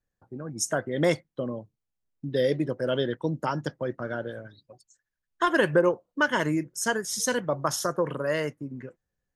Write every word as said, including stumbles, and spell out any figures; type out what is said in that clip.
no? Gli stati emettono debito per avere contante e poi pagare le cose. Avrebbero, magari sare- si sarebbe abbassato il rating,